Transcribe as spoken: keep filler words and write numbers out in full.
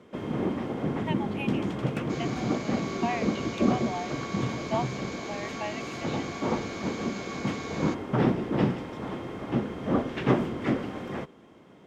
Simultaneously, vessels were required to demobilize, which was also required by the Commission.